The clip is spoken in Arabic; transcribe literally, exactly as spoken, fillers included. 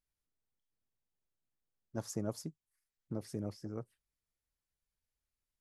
نفسي نفسي نفسي نفسي ده.